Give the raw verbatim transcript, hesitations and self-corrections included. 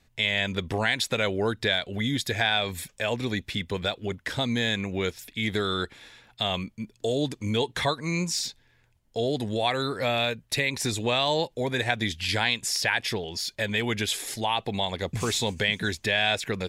And the branch that I worked at, we used to have elderly people that would come in with either um, old milk cartons, old water uh, tanks as well, or they'd have these giant satchels, and they would just flop them on like a personal banker's desk or the